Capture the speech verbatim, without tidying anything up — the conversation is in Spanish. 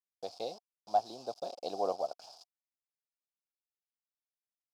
P G más lindo fue el World of Warcraft.